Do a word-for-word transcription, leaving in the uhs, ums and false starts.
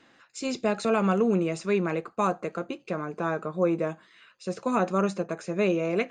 Siis peaks olema Luunijas võimalik paate ka pikemalt aega hoida, sest kohad varustatakse vee ja elektriga